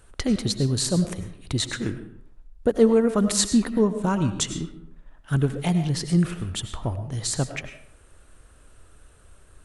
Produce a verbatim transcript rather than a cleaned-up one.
Potatoes, they were something, it is true, but they were of unspeakable value to, and of endless influence upon, their subject.